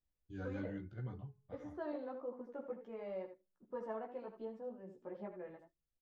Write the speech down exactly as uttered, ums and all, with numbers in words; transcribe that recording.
Y ahí había Oye, un tema, ¿no? eso Ajá. está bien loco, justo porque, pues ahora que lo pienso, desde, por ejemplo, en la